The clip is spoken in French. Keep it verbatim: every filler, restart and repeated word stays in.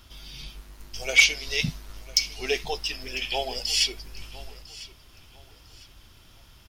Dans la cheminée brûlait continuellement un feu.